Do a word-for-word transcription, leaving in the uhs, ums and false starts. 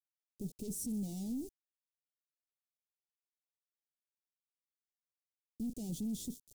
Porque senão... Então, a gente